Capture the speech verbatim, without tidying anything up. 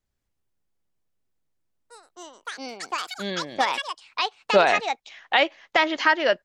嗯嗯嗯，对，嗯对，哎，但是他这个，哎，但是他这个